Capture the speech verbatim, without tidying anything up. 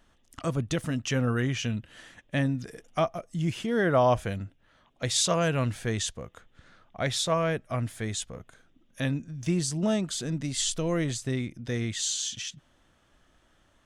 of a different generation. And uh, you hear it often. I saw it on Facebook. I saw it on Facebook. And these links and these stories, they they sh-